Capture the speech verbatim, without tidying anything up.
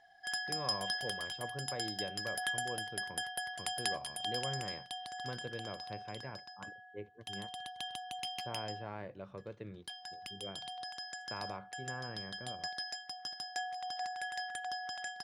จริงเหรอผมอ่ะชอบขึ้นไปยันแบบข้างบนสุดของของตึกเหรอเรียกว่าไงอ่ะมันจะเป็นแบบคล้ายๆดาดฟ้าเล็กๆอะไรเงี้ยใช่ใช่แล้วเขาก็จะมีที่ว่า Starbucks ที่หน้าอะไรเงี้ยก็แบบ